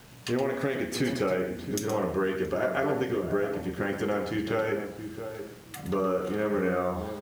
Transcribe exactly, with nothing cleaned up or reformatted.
You don't want to crank it too tight because you don't want to break it, but I, I don't think it would break if you cranked it on too tight, but you never know.